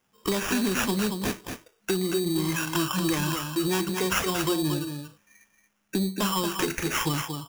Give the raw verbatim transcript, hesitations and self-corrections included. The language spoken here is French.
La femme est son écoute, une lumière, un regard, une invitation au bonheur, une parole quelquefois.